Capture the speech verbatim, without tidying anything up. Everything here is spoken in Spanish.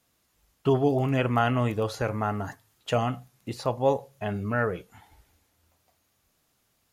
Tuvo un hermano y dos hermanas, John, Isobel and Mary.